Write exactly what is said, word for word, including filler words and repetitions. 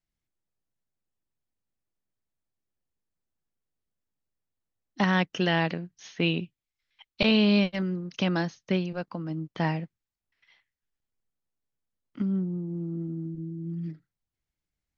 Ah, claro, sí. Em, ¿qué más te iba a comentar? Mm,